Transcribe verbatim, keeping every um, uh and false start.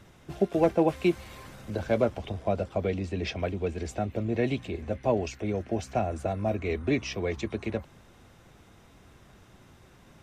خو په ورته وخت کې د خیبر پختونخوا د قبایلي ضلع شمالي وزیرستان په میرعلي کې د پوځ په یو پوسټه ځان مرګ بریټ شوی چې پکې د